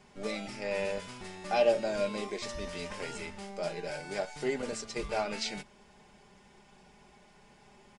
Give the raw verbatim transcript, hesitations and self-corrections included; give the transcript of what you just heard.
wing here. I don't know, maybe it's just me being crazy, but you know, we have three minutes to take down a chimp.